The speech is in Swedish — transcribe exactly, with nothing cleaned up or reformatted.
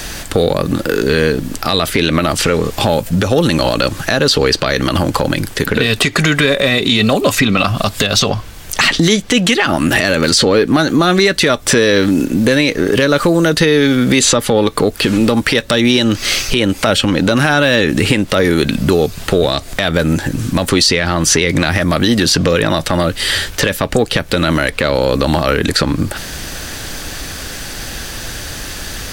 på eh, alla filmerna för att ha behållning av det. Är det så i Spider-Man Homecoming, tycker du? Tycker du det är i någon av filmerna att det är så? Lite grann är det väl så. Man, man vet ju att eh, den är, relationer till vissa folk, och de petar ju in hintar som, den här hintar ju då på, även man får ju se hans egna hemmavideos i början, att han har träffat på Captain America och de har liksom